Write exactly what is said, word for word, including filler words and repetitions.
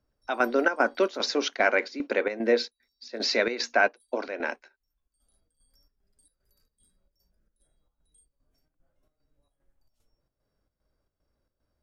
abandonava tots els seus càrrecs i prebendes sense haver estat ordenat.